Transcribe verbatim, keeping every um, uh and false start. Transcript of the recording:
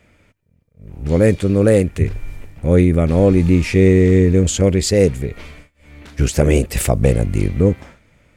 volente o nolente, poi Vanoli dice non so riserve, giustamente fa bene a dirlo,